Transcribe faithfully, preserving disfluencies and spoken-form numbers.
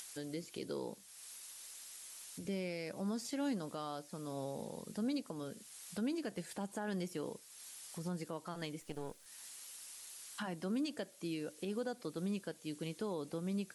るんですけど、で、面白いのが、その、ドミニカも、ドミニカってふたつあるんですよ。ご存知かわかんないんですけど、はい、ドミニカっていう、英語だとドミニカっていう国と、ドミニカ